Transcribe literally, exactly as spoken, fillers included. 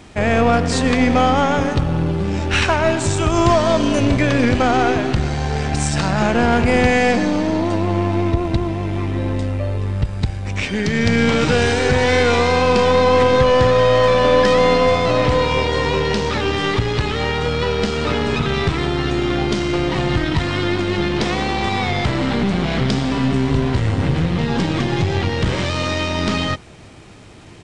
해왔지만 할 수 없는 그 말 사랑해요 그대여